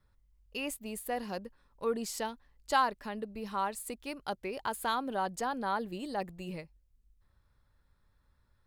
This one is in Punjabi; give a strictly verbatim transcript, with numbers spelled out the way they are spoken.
ਇਸ ਦੀ ਸਰਹੱਦ ਓਡੀਸ਼ਾ, ਝਾਰਖੰਡ, ਬਿਹਾਰ, ਸਿੱਕਮ ਅਤੇ ਅਸਾਮ ਰਾਜਾਂ ਨਾਲ ਵੀ ਲੱਗਦੀ ਹੈ।